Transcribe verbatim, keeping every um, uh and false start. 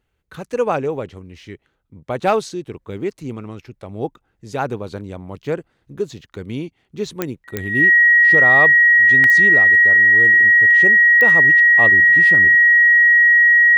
خطرٕ والیٚو وجہو نِش بچاو سۭتۍ رُکٲوِتھ، یِمن منٛز چھِ تموک، زیادٕ وزن یا مۄچر، غذاہٕچ کٔمی، جسمٲنی کٲہِلی، شراب، جنسی لاگہِ ترن وٲلۍ انفیکشن تہٕ ہوہٕچ آلودگی شٲمِل۔